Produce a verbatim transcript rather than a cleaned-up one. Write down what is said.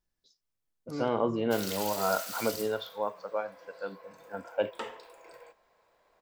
بس مم. انا قصدي هنا ان هو محمد هنيدي نفسه هو اكثر واحد استفاد، يعني تخيل.